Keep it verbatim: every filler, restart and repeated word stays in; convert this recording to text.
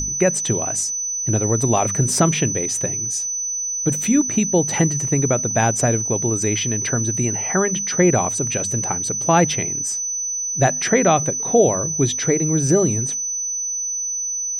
gets to us. In other words, a lot of consumption-based things. But few people tended to think about the bad side of globalization in terms of the inherent trade-offs of just-in-time supply chains. That trade-off at core was trading resilience